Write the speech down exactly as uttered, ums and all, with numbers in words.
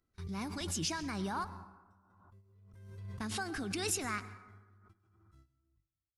来回挤上奶油，把放口遮起来。